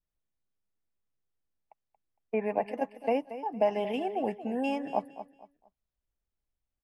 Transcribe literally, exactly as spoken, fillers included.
يبقى كده تلاتة بالغين واتنين أطفال.